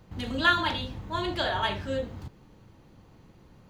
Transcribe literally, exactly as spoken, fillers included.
เดี๋ยวมึงเล่ามาดิว่ามันเกิดอะไรขึ้น